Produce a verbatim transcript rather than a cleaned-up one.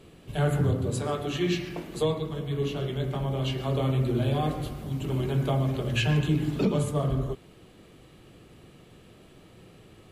Elfogadta a szenátus is, az alkotmánybírósági megtámadási határidő lejárt, úgy tudom, hogy nem támadta meg senki, azt várjuk, hogy